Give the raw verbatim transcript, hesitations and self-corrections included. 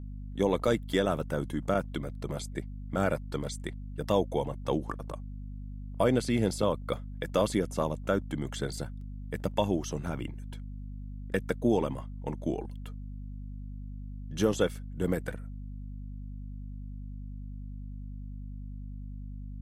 jolla kaikki elävä täytyy päättymättömästi, määrättömästi ja taukoamatta uhrata. Aina siihen saakka, että asiat saavat täyttymyksensä, että pahuus on hävinnyt, että kuolema on kuollut. Joseph de Maistre.